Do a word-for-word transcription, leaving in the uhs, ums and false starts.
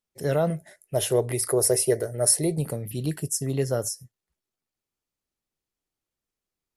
Иран, нашего близкого соседа, наследником великой цивилизации.